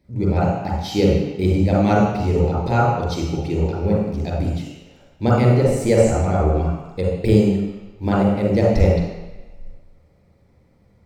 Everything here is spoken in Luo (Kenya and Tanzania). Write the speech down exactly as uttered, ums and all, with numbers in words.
dwe mar achiel e higa mar piero apar ochiko piero ang'wen gi abich, ma en jasiasa marahuma e piny mane en jatend